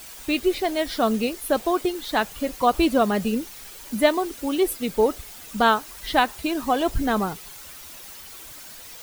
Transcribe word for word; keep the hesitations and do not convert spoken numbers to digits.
পিটিশনের সঙ্গে supporting সাক্ষ্যের copy জমা দিন, যেমন পুলিশ রিপোর্ট বা সাক্ষীর হলফনামা।